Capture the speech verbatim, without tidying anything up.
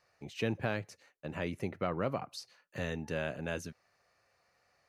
Genpact and how you think about RevOps. And uh, and as a